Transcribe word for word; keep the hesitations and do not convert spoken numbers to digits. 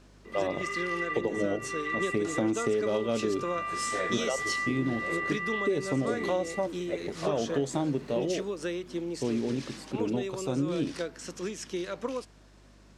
子供の生産性が上がるっていうのを作って、そのお母さんとかお父さん豚をそういうお肉作る農家さんに